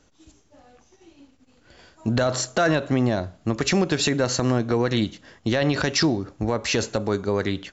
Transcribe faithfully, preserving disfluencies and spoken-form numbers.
да отстань от меня, ну почему ты всегда со мной говорить, я не хочу вообще с тобой говорить.